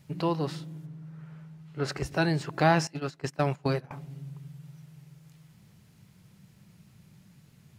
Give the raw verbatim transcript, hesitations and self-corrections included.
todos los que están en su casa y los que están fuera.